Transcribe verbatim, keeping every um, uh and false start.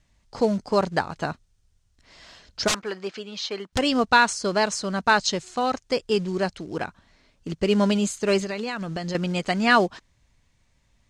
concordata. Trump la definisce il primo passo verso una pace forte e duratura. Il primo ministro israeliano Benjamin Netanyahu